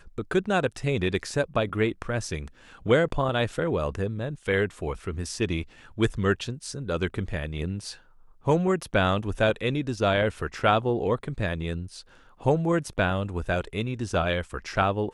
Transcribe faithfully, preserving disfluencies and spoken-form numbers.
but could not obtain it except by great pressing, whereupon I farewelled him, and fared forth from his city, with merchants and other companions, homewards bound without any desire for travel or companions, homewards bound without any desire for travel